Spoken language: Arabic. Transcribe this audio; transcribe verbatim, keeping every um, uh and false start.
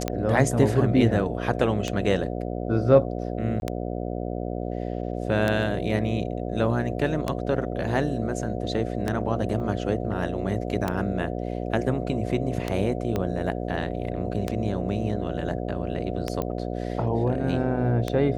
اللي انت هو عايز انت مبهور تفهم ايه ده بيها. وحتى لو مش مجالك. بالظبط. امم فيعني لو هنتكلم اكتر، هل مثلا انت شايف ان انا بقعد اجمع شوية معلومات كده عامة، هل ده ممكن يفيدني في حياتي ولا لا؟ يعني ممكن يفيدني يوميا ولا لا، ولا ايه بالظبط؟ هو فايه. انا شايف